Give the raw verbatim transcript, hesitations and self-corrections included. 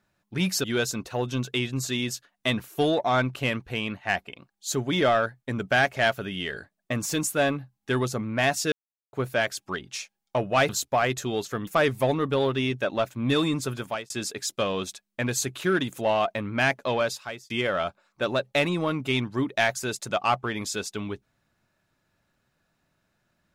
leaks of U S intelligence agencies, and full-on campaign hacking. So we are in the back half of the year, and since then, there was a massive Equifax breach, a wide of spy tools from five vulnerability that left millions of devices exposed, and a security flaw in Mac O S High Sierra that let anyone gain root access to the operating system with